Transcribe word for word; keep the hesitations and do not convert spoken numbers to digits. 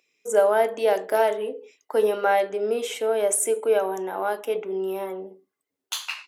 zawadi ya gari kwenye maadhimisho ya siku ya wanawake duniani.